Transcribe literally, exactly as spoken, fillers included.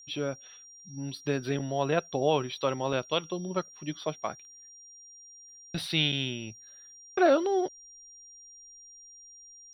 uns desenhos mó aleatório, história mó aleatória, todo mundo vai confundir com o South Park. Assim, cara, eu não